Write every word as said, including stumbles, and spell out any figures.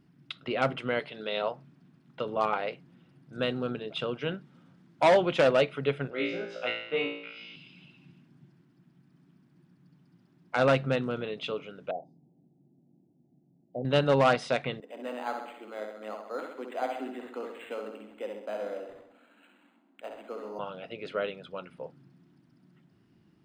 The Average American Male, The Lie, Men, Women, and Children, all of which I like for different reasons. I think I like Men, Women, and Children the best. And then The Lie second, and then Average American Male first, which actually just goes to show that he's getting better as, as he goes along. I think his writing is wonderful.